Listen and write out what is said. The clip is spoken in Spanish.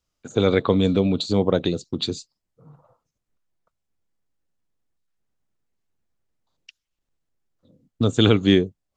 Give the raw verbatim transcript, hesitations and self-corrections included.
Te la recomiendo muchísimo para que la escuches. No se la olvide.